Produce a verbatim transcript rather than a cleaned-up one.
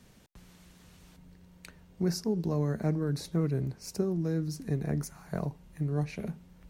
Whistleblower Edward Snowden still lives in exile in Russia.